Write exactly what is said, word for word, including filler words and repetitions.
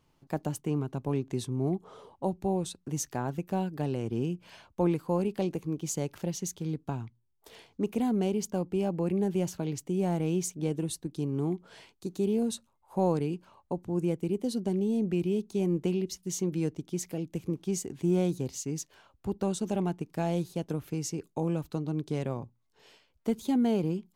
καταστήματα πολιτισμού όπως δισκάδικα, γκαλερί, πολυχώροι καλλιτεχνικής έκφρασης κλπ. Μικρά μέρη στα οποία μπορεί να διασφαλιστεί η αραιή συγκέντρωση του κοινού και κυρίως χώροι όπου διατηρείται ζωντανή η εμπειρία και η εντέλειψη της συμβιωτικής καλλιτεχνικής διέγερσης που τόσο δραματικά έχει ατροφήσει όλο αυτόν τον καιρό. Τέτοια μέρη,